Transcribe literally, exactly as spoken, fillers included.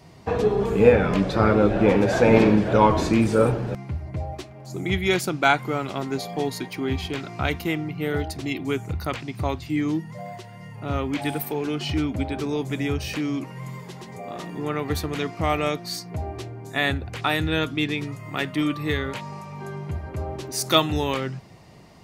Yeah, I'm tired of getting the same Dark Caesar. So let me give you guys some background on this whole situation. I came here to meet with a company called Hue. Uh, we did a photo shoot, we did a little video shoot, uh, we went over some of their products, and I ended up meeting my dude here, Scumlord.